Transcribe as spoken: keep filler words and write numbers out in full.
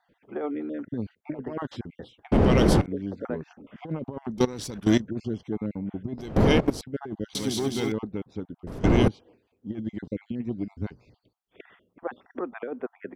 Πλέον είναι... Είναι παράξενες. Είναι παράξενες. Θέλω να πάμε τώρα στα tweet σας και να μου πείτε ποια είναι σήμερα η βασική προτεραιότητα της αντιπεριφέρειας για την Κεφαλονιά και την Ιθάκη. Η βασική προτεραιότητα για την